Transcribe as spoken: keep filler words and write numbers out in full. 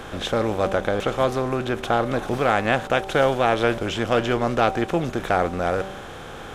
Szarówka taka. Przechodzą ludzie w czarnych ubraniach. Tak trzeba uważać. To już nie chodzi o mandaty i punkty karne, ale